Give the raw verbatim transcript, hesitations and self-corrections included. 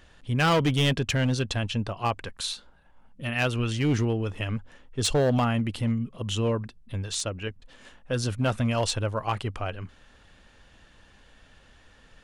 He now began to turn his attention to optics, and as was usual with him, his whole mind became absorbed in this subject, as if nothing else had ever occupied him.